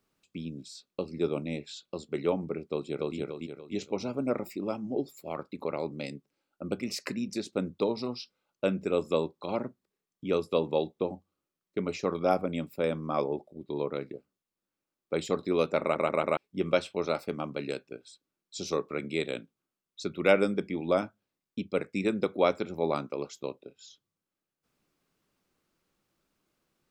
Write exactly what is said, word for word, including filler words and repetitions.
pins, els lledoners, els bellombres del jardí, i es posaven a refilar molt fort i coralment, amb aquells crits espantosos entre els del corb i els del voltor, que m'aixordaven i em feien mal al cuc de l'orella. Vaig sortir a la terra i em vaig posar a fer mamballetes. Se sorprengueren, s'aturaren de piular i partiren de quatre volant a les totes.